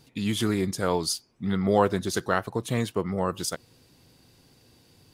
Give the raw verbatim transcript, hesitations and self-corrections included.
it usually entails more than just a graphical change, but more of just like